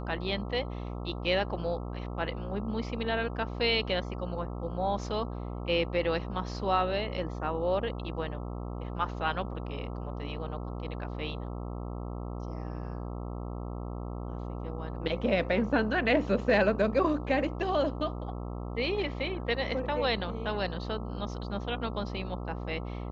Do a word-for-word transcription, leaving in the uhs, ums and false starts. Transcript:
caliente y queda como, es pare- muy, muy similar al café, queda así como espumoso, eh, pero es más suave el sabor y bueno, es más sano porque, como te digo, no contiene cafeína. Ya. Así que bueno. Me quedé pensando en eso, o sea, lo tengo que buscar y todo. Sí, sí, ten- está Porque bueno, está sí. bueno. Yo, nos- nosotros no conseguimos café,